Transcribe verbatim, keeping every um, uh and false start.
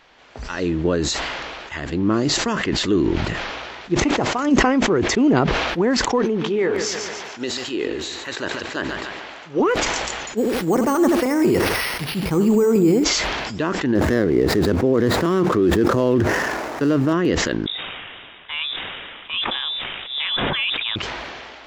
I was having my sprockets lubed. You picked a fine time for a tune-up. Where's Courtney Gears? Miss Gears has left the planet. What? What about Nefarious? Did she tell you where he is? Doctor Nefarious is aboard a star cruiser called the Leviathan.